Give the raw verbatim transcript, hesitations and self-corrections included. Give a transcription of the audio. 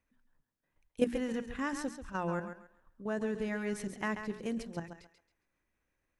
If it is a passive power, whether there is an active intellect,